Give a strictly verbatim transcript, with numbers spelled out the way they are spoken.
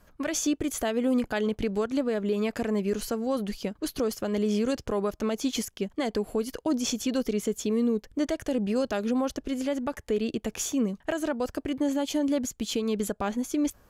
В России представили уникальный прибор для выявления коронавируса в воздухе. Устройство анализирует пробы автоматически. На это уходит от десяти до тридцати минут. Детектор био также может определять бактерии и токсины. Разработка предназначена для обеспечения безопасности в местах